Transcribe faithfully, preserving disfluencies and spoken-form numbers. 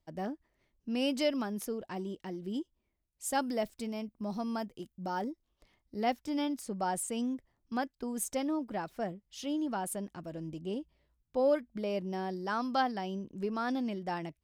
ಅದ ಮೇಜರ್ ಮನ್ಸೂರ್ ಅಲಿ ಅಲ್ವಿ, ಸಬ್ lieutenant Mohammed Iqbal, lieutenant Suba Singh ಮತ್ತು stenographer Srinivasan ಅವರೊಂದಿಗೆ ಪೋರ್ಟ್ ಬ್ಲೇರ್‌ನ ಲಾಂಬಲೈನ್ ವಿಮಾನ ನಿಲ್ದಾಣಕ್ಕೆ